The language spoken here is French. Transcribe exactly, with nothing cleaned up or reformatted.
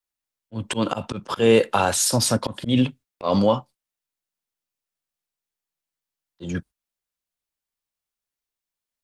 On tourne à peu près à cent cinquante mille par mois. Et du